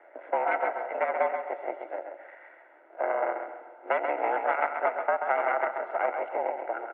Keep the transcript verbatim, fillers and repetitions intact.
Von damals in der Weltgeschichte. Äh, wenn die Leser achtzehnhundertvierzehn war, das ist eigentlich der Untergang.